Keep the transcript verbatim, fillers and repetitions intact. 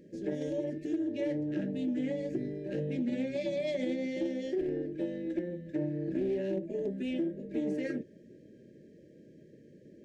So to get happiness, happiness, we are hoping to present